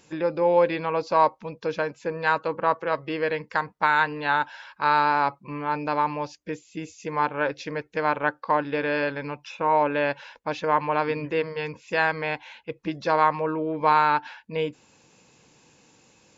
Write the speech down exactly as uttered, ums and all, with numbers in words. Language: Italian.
gli odori, non lo so, appunto ci ha insegnato proprio a vivere in campagna, a- mm, andavamo spessissimo, a ra- ci metteva a raccogliere le nocciole, facevamo la vendemmia insieme e pigiavamo l'uva nei